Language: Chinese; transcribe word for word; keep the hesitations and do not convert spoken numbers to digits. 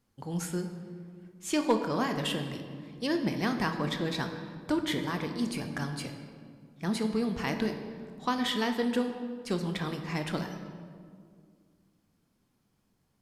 公司。卸货格外的顺利，因为每辆大货车上都只拉着一卷钢卷，杨雄不用排队，花了十来分钟就从厂里开出来了。